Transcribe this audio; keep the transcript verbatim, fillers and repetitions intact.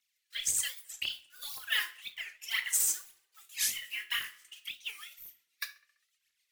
Mae Sophie, Laura, Rebecca a Sue wedi chwilio barn gyda'i gilydd.